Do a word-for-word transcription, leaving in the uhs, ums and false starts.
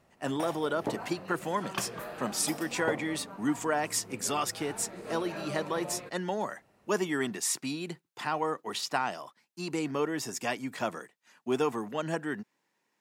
and level it up to peak performance from superchargers, roof racks, exhaust kits, L E D headlights, and more. Whether you're into speed, power, or style, eBay Motors has got you covered. With over one hundred